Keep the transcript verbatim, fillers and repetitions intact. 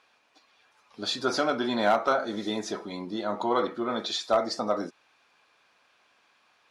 La situazione delineata evidenzia quindi ancora di più la necessità di standardizzare